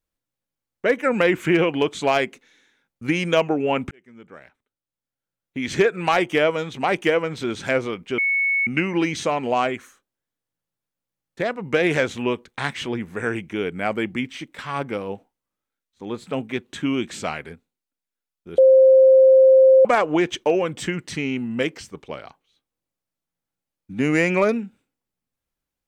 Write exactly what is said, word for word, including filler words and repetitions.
Baker Mayfield looks like the number one pick in the draft. He's hitting Mike Evans. Mike Evans is, has a just new lease on life. Tampa Bay has looked actually very good. Now they beat Chicago, so let's don't get too excited. This How about which oh and two team makes the playoffs? New England